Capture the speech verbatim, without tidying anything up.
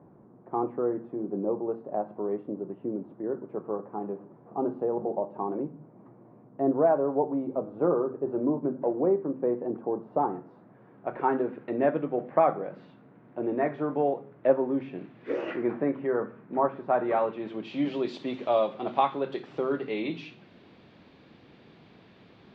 contrary to the noblest aspirations of the human spirit, which are for a kind of unassailable autonomy. And rather, what we observe is a movement away from faith and towards science, a kind of inevitable progress, an inexorable evolution. We can think here of Marxist ideologies which usually speak of an apocalyptic third age,